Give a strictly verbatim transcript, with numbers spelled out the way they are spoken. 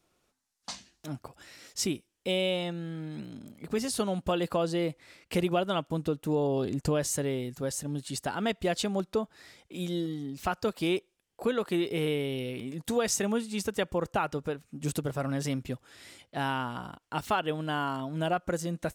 Ecco, sì. E, e queste sono un po' le cose che riguardano appunto il tuo, il tuo essere il tuo essere musicista. A me piace molto il fatto che quello che eh, il tuo essere musicista ti ha portato, per, giusto per fare un esempio, a, a fare una, una rappresentazione